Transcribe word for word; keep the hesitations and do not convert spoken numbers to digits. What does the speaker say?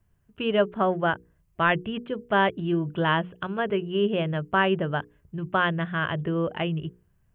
ꯄꯤꯔꯐꯥꯎꯕ party ꯆꯨꯞꯄ U glass ꯑꯃꯗꯒꯤ ꯍꯦꯟꯅ ꯄꯥꯏꯗꯕ ꯅꯨꯄꯥ ꯅꯍꯥ ꯑꯗꯨ ꯑꯩꯅ